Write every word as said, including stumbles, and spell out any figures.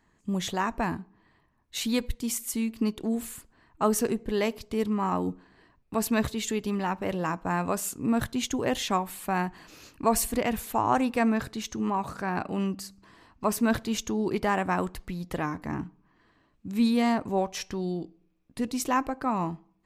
Du musst leben. Schieb dein Zeug nicht auf. Also überleg dir mal, was möchtest du in deinem Leben erleben? Was möchtest du erschaffen? Was für Erfahrungen möchtest du machen? Und was möchtest du in dieser Welt beitragen? Wie willst du durch dein Leben gehen?